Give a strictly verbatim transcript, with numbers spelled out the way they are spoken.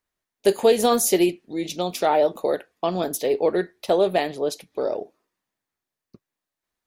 The Quezon City Regional Trial Court on Wednesday ordered televangelist Bro.